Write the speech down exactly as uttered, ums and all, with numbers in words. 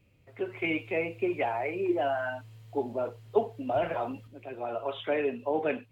Trước khi cái cái giải uh, quần vợt Úc mở rộng, người ta gọi là Australian Open,